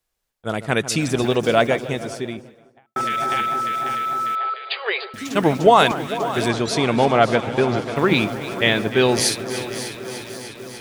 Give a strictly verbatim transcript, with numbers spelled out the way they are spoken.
then I kind of teased it a little bit. I got Kansas City. Number one, because as you'll see in a moment, I've got the Bills at three, and the Bills